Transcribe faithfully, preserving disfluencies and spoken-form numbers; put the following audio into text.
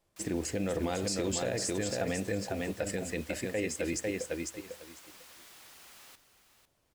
Distribución normal se usa extensamente en computación científica y estadística.